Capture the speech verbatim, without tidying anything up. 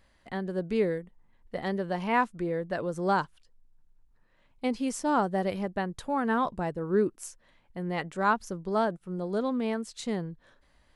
the end of the beard, the end of the half-beard that was left. And he saw that it had been torn out by the roots, and that drops of blood from the little man's chin